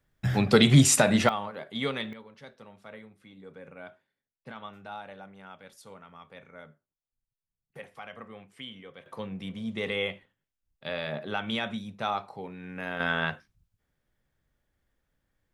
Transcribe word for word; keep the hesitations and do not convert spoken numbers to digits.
punto di vista, diciamo, cioè, io nel mio concetto non farei un figlio per tramandare la mia persona, ma per, per fare proprio un figlio, per condividere eh, la mia vita con, eh,